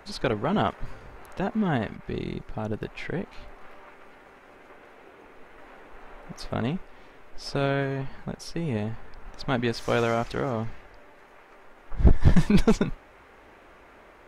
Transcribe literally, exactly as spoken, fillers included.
Just got a run up. That might be part of the trick. That's funny. So, let's see here. This might be a spoiler after all. It doesn't...